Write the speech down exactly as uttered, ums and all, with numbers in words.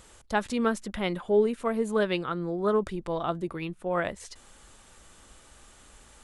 Tufty must depend wholly for his living on the little people of the Green Forest.